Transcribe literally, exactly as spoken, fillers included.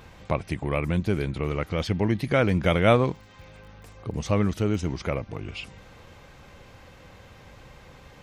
particularmente dentro de la clase política, el encargado, como saben ustedes, de buscar apoyos.